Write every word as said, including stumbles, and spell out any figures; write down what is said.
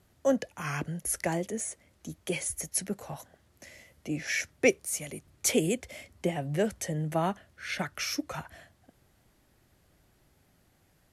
Und abends galt es, die Gäste zu bekochen. Die Spezialität der Wirtin war Shakshuka,